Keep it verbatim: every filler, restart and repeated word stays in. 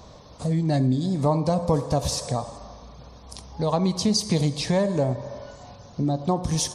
à une amie, Wanda Poltawska. Leur amitié spirituelle est maintenant plus